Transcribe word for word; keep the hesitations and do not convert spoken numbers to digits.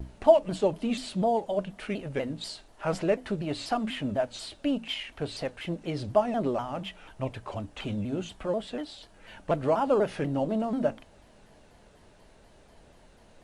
importance of these small auditory events has led to the assumption that speech perception is by and large not a continuous process, but rather a phenomenon that